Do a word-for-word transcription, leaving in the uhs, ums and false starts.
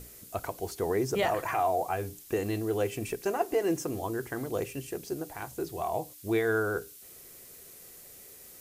a couple stories about yeah. how I've been in relationships, and I've been in some longer term relationships in the past as well, where